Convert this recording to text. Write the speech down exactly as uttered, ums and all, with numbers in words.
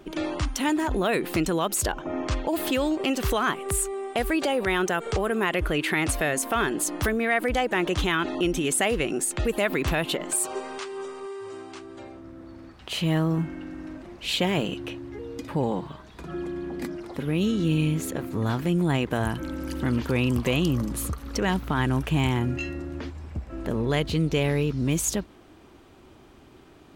Turn that loaf into lobster or fuel into flights. Everyday Roundup automatically transfers funds from your everyday bank account into your savings with every purchase. Chill, shake, pour. Three years of loving labour, from green beans to our final can. The legendary Mister